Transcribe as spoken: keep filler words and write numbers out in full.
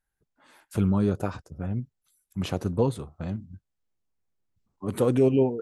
في الميه تحت، فاهم؟ مش هتتباظوا، فاهم؟ وتقعد يقول له